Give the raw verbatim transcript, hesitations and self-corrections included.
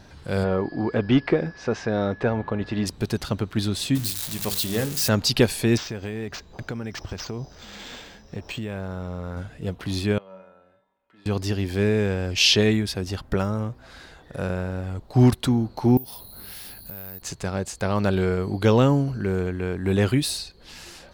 Euh, ou a bica, ça c'est un terme qu'on utilise peut-être un peu plus au sud du Portugal. C'est un petit café serré, ex- comme un expresso. Et puis euh, il y a plusieurs, plusieurs dérivés. Euh, cheio, ça veut dire plein. Euh, curto, court, euh, et cetera, et cetera. On a le, o galão, le, le, le lait russe.